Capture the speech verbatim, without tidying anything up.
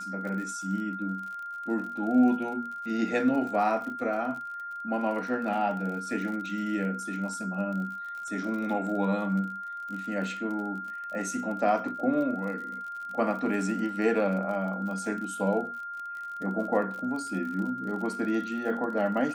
sido agradecido por tudo e renovado para uma nova jornada, seja um dia, seja uma semana, seja um novo ano. Enfim, acho que o, esse contato com, com a natureza e ver a, a, o nascer do sol, eu concordo com você, viu? Eu gostaria de acordar mais